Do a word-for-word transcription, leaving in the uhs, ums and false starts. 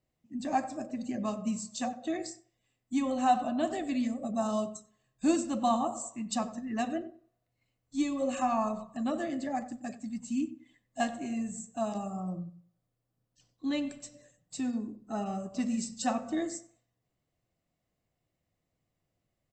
interactive activity about these chapters. You will have another video about who's the boss in chapter eleven. You will have another interactive activity that is um, linked to, uh, to these chapters.